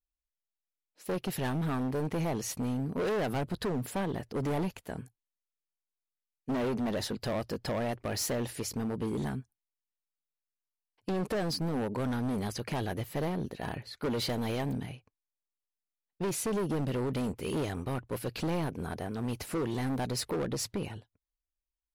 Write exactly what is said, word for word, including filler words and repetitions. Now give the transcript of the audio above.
Sträcker fram handen till hälsning och övar på tonfallet och dialekten. Nöjd med resultatet tar jag ett par selfies med mobilen. Inte ens någon av mina så kallade föräldrar skulle känna igen mig. Visserligen beror det inte enbart på förklädnaden och mitt fulländade skådespel.